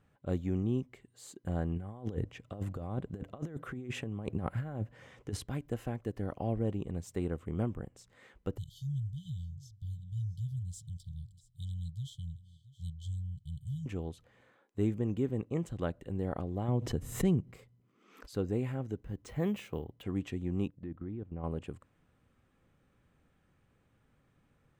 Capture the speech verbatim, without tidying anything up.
a unique uh, knowledge of God that other creation might not have, despite the fact that they're already in a state of remembrance. But the human beings, by being given this intellect, and in addition, the jinn and angels, they've been given intellect and they're allowed to think. So they have the potential to reach a unique degree of knowledge of God.